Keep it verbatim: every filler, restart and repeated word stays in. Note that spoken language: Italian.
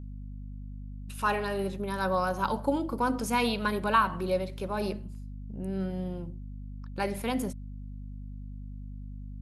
fare una determinata cosa o comunque quanto sei manipolabile, perché poi mm, la differenza è